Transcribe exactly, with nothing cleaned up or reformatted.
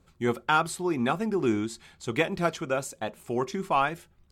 You have absolutely nothing to lose, so get in touch with us at four two five,